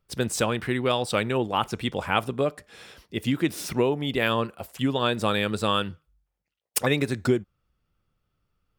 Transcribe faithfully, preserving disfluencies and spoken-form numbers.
It's been selling pretty well, so I know lots of people have the book. If you could throw me down a few lines on Amazon, I think it's a good